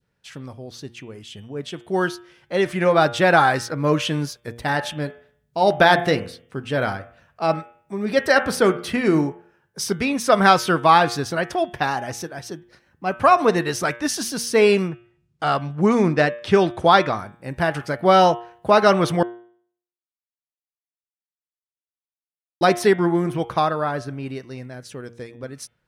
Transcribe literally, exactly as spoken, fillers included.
from the whole situation, which of course, and if you know about Jedis, emotions, attachment, all bad things for Jedi. Um, when we get to episode two, Sabine somehow survives this. And I told Pat, I said, I said, my problem with it is like, this is the same um, wound that killed Qui-Gon. And Patrick's like, well, Qui-Gon was more lightsaber wounds will cauterize immediately and that sort of thing. But it's